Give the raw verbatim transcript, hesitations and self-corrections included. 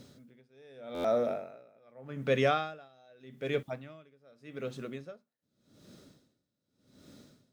yo qué sé, a la, a la Roma imperial, al Imperio español y cosas así, pero si lo piensas,